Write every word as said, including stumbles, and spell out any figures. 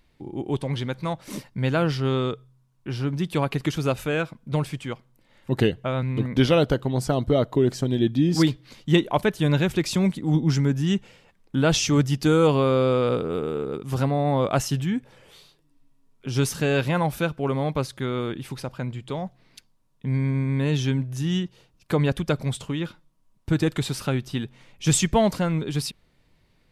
autant que j'ai maintenant. Mais là, je, je me dis qu'il y aura quelque chose à faire dans le futur. Ok. Euh, Donc déjà, là, tu as commencé un peu à collectionner les disques. Oui. Il y a, en fait, il y a une réflexion qui, où, où je me dis, là, je suis auditeur euh, vraiment assidu. Je ne saurais rien en faire pour le moment parce qu'il faut que ça prenne du temps. Mais je me dis, comme il y a tout à construire, peut-être que ce sera utile. Je ne suis pas en train de... Je suis...